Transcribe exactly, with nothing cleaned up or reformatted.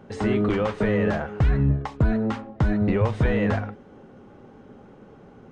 siku yofera yofera